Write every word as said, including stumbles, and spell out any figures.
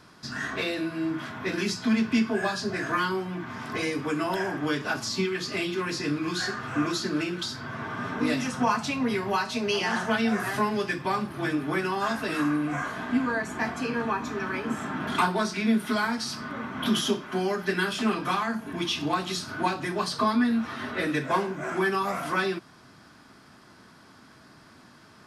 And at least twenty people was on the ground uh, with all with uh, serious injuries and losing losing limbs. Were yeah. you just watching? Were you watching the? Uh, I was right in front of the bump when it went off, and you were a spectator watching the race. I was giving flags to support the National Guard, which was just what they was coming, and the bomb went off right in